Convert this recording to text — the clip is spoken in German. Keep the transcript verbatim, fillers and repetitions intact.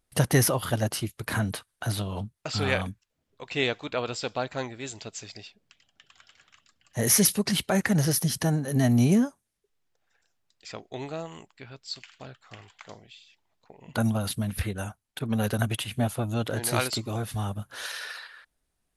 Ich dachte, der ist auch relativ bekannt. Also, Ach so, ja. ähm, Okay, ja gut, aber das wäre Balkan gewesen tatsächlich. ist es wirklich Balkan? Ist es nicht dann in der Nähe? Ich glaube, Ungarn gehört zu Balkan, glaube ich. Gucken. Dann war es mein Fehler. Tut mir leid, dann habe ich dich mehr verwirrt, Nee, als nee, ich alles dir gut. geholfen habe.